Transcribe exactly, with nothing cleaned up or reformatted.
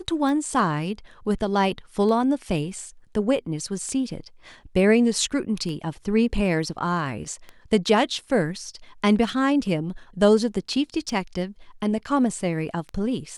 to one side, with the light full on the face, the witness was seated, bearing the scrutiny of three pairs of eyes, the judge first, and behind him those of the chief detective and the commissary of police.